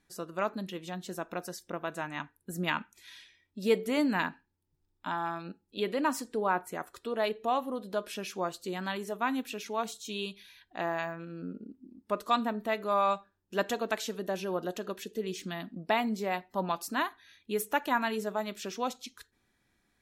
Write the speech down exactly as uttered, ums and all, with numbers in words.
jest odwrotny, czyli wziąć się za proces wprowadzania zmian. Jedyne, um, jedyna sytuacja, w której powrót do przeszłości i analizowanie przeszłości um, pod kątem tego, dlaczego tak się wydarzyło, dlaczego przytyliśmy, będzie pomocne, jest takie analizowanie przeszłości,